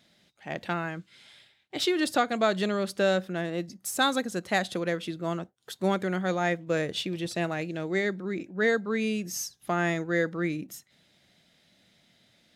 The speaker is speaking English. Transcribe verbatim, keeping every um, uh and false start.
had time. And she was just talking about general stuff. And it sounds like it's attached to whatever she's going going through in her life. But she was just saying, like, you know, rare breed, rare breeds find rare breeds.